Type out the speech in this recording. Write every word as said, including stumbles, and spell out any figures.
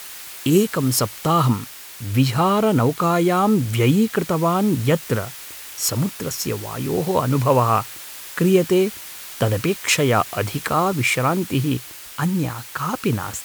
एकं सप्ताहं विहारनौकायां व्ययीकृतवान् यत्र समुद्रस्य वायोः अनुभवः क्रियते तदपेक्षया अधिका विश्रान्तिः अन्या कापि नास्ति।